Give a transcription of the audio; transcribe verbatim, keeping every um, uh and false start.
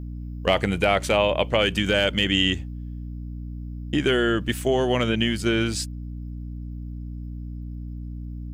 rocking the docks. I'll, I'll probably do that maybe either before one of the newses